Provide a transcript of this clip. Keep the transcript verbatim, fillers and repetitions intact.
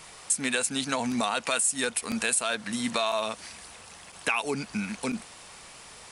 dass mir das nicht noch einmal passiert und deshalb lieber da unten. Und